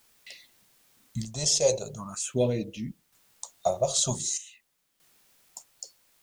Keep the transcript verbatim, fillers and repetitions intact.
Il décède dans la soirée du à Varsovie.